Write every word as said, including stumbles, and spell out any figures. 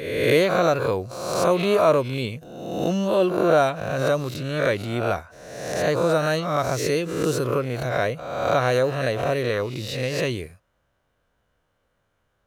बे खालारखौ सऊदी आरबनि उम्म अल-कुरा जामुथिनि बायदियैब्ला सायख'जानाय माखासे बोसोरफोरनि थाखाय गाहायाव होनाय फारिलाइयाव दिन्थिनाय जायो।